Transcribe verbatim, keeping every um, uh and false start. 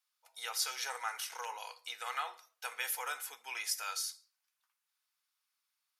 i els seus germans Rollo i Donald també foren futbolistes.